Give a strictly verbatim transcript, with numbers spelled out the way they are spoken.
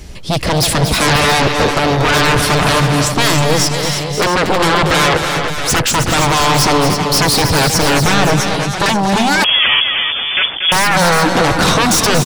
He comes from power and whatever from all these things, and what we know about sexual criminals and sociopaths in our bodies, but not uh, you know, constant